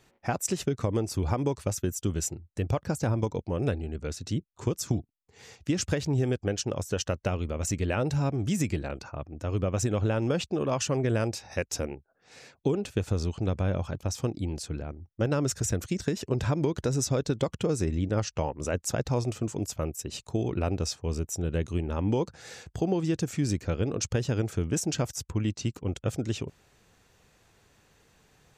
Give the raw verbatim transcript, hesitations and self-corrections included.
Herzlich willkommen zu Hamburg, was willst du wissen? Dem Podcast der Hamburg Open Online University, kurz H U. Wir sprechen hier mit Menschen aus der Stadt darüber, was sie gelernt haben, wie sie gelernt haben, darüber, was sie noch lernen möchten oder auch schon gelernt hätten. Und wir versuchen dabei auch etwas von Ihnen zu lernen. Mein Name ist Christian Friedrich und Hamburg, das ist heute Doktor Selina Storm, seit zweitausendfünfundzwanzig Co-Landesvorsitzende der Grünen Hamburg, promovierte Physikerin und Sprecherin für Wissenschaftspolitik und öffentliche